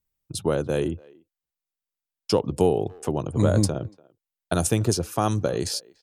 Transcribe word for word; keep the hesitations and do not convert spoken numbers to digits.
where they drop the ball, for want of a better mm-hmm. term. And I think as a fan base,